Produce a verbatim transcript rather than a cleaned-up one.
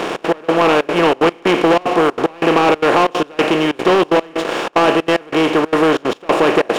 so I don't want to, you know, wake people up or blind them out of their houses. I can use those lights uh, to navigate the rivers and stuff like that.